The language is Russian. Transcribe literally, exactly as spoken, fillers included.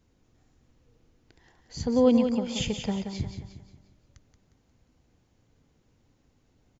слоников считать